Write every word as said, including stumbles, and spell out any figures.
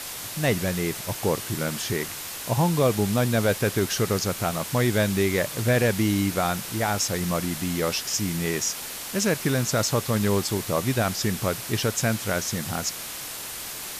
negyven év a korkülönbség. A Hangalbum Nagy Nevetetők sorozatának mai vendége Verebélyi Iván, Jászai Mari díjas színész. ezerkilencszázhatvannyolc óta a Vidám Színpad és a Centrál Színház